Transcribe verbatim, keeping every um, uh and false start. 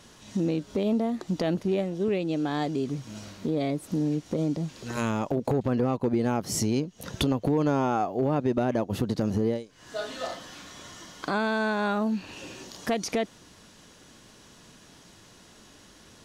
Nimeipenda, tamthilia nzuri yenye maadili. Yes, nimeipenda. Na uko upande wako binafsi, tunakuona wapi baada ya kushuti tamthilia hii? Ah, uh, katika